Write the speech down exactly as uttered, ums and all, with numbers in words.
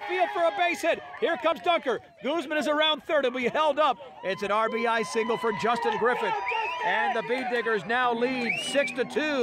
Field for a base hit. Here comes Dunker. Guzman is around third and we held up. It's an R B I single for Justin Griffith. And the Bean Diggers now lead six to two.